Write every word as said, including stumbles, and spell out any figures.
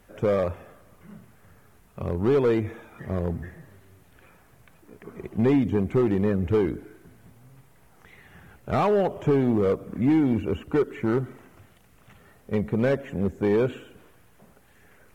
Uh, uh, really um, needs intruding into. Now, I want to uh, use a scripture in connection with this,